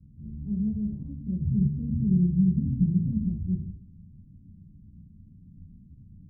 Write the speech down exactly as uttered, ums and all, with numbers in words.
as well as access to associated U V products and textures.